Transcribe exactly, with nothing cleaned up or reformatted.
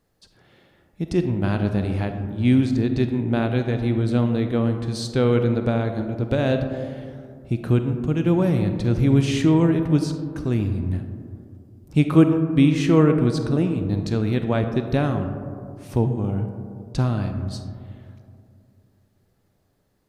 It didn't matter that he hadn't used it, didn't matter that he was only going to stow it in the bag under the bed. He couldn't put it away until he was sure it was clean. He couldn't be sure it was clean until he had wiped it down four times.